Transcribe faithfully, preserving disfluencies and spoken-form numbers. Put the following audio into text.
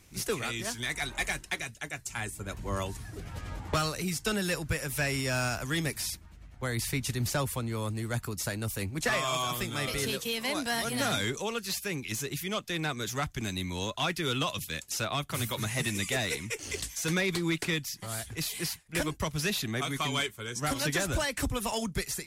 You still rap, yeah? I got, I got, I got, I got ties to that world. Well, he's done a little bit of a, uh, a remix where he's featured himself on your new record, Say Nothing, which oh, I, I think no. may be a bit cheeky of him, well, but, you well, know. No, all I just think is that if you're not doing that much rapping anymore, I do a lot of it, so I've kind of got my head in the game. So maybe we could, right. it's, it's a bit of a proposition, maybe I we can't can wait for this. rap can together. Can I just play a couple of old bits that